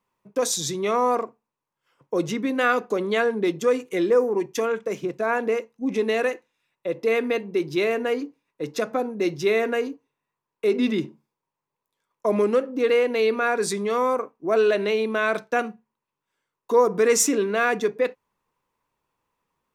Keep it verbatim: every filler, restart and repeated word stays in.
Santos Junior o jibina ko nyalde joyi e lewru colta hitande ujunere e temedde jeenayi e capanɗe jeenayi e ɗiɗi. Omo noddire Neymar Junior walla Neymar tan ko Brazil naajo pet